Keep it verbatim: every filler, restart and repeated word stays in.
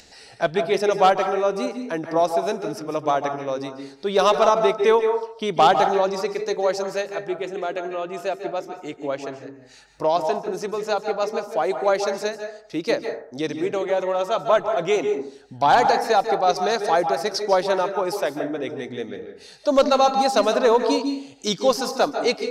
Application of biotechnology and process and principle of biotechnology. तो यहाँ पर आप देखते हो कि बायोटेक्नोलॉजी से कितने क्वेश्चंस हैं, एप्लीकेशन बायोटेक्नोलॉजी से आपके पास में एक क्वेश्चन है, प्रोसेस एंड प्रिंसिपल से आपके पास में फाइव क्वेश्चंस हैं, ठीक है, ये रिपीट हो गया थोड़ा सा, बट अगेन बायोटेक से आपके पास में फाइव टू सिक्स क्वेश्चन आपको इस सेगमेंट में देखने के लिए मिले। तो मतलब आप ये समझ रहे हो कि इकोसिस्टम एक